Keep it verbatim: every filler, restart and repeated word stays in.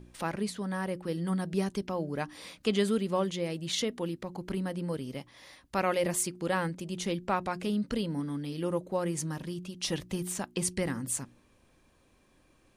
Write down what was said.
far risuonare quel "non abbiate paura" che Gesù rivolge ai discepoli poco prima di morire. Parole rassicuranti, dice il Papa, che imprimono nei loro cuori smarriti certezza e speranza.